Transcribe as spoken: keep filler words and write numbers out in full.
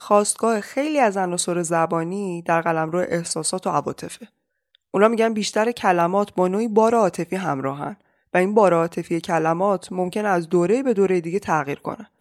خاستگاه خیلی از عناصر زبانی در قلمرو احساسات و عواطفه. اونا میگن بیشتر کلمات با نوعی بار عاطفی همراهن و این بار عاطفی کلمات ممکنه از دوره به دوره دیگه تغییر کنن.